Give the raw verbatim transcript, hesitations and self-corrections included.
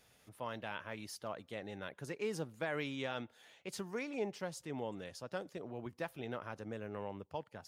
and find out how you started getting in that, because it is a very um it's a really interesting one, this. I don't think well we've definitely not had a milliner on the podcast